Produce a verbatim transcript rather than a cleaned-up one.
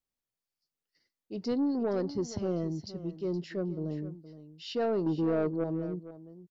He didn't want his hand to begin trembling, showing the old woman